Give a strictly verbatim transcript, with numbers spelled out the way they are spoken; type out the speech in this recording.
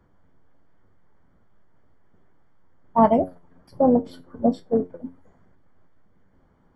अरे इसको मुश्किल मुश्किल